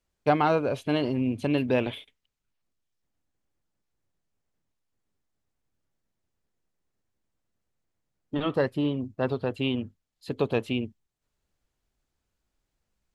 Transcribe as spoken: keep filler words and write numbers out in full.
كم عدد أسنان الإنسان البالغ؟ اثنين وثلاثين، ثلاثة وثلاثين، ستة وثلاثين.